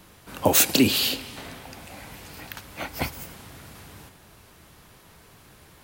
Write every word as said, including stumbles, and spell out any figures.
Hoffentlich.